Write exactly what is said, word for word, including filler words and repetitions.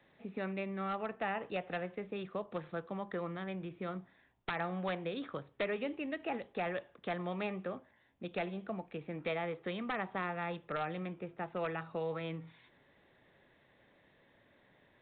decisión de no abortar y a través de ese hijo, pues fue como que una bendición para un buen de hijos. Pero yo entiendo que al, que al, que al momento de que alguien como que se entera de estoy embarazada y probablemente está sola, joven,